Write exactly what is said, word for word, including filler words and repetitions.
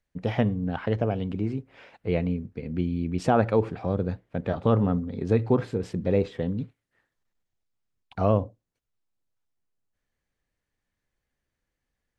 امتحن حاجه تبع الانجليزي، يعني بي بيساعدك قوي في الحوار ده، فانت يعتبر ما- زي كورس بس ببلاش، فاهمني؟ اه.